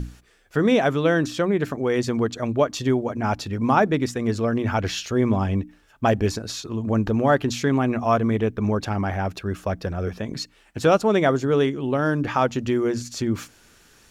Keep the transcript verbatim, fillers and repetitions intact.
For me, I've learned so many different ways in which and what to do, what not to do. My biggest thing is learning how to streamline my business. When the more I can streamline and automate it, the more time I have to reflect on other things. And so that's one thing I was really learned how to do, is to